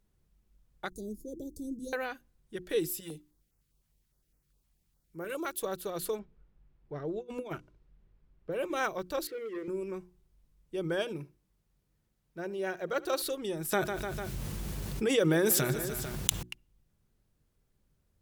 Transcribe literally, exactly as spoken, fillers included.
Akanfo bakan biara yɛpɛ esie. Mmarima toatoaso wɔ awoɔ mu a, barima a ɔtɔ so mmienu no yɛ mmarima. Na nea ɛbɛtɔ so mmiɛnsa no yɛ mmarima.